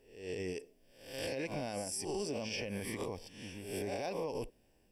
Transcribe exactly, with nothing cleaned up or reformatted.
חלק מהסיפור זה גם שהן מפיקות. וגל כבר